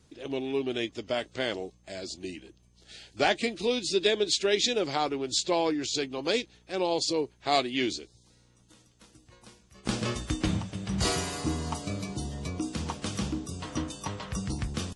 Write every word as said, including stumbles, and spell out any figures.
and will illuminate the back panel as needed. That concludes the demonstration of how to install your Signalmate and also how to use it.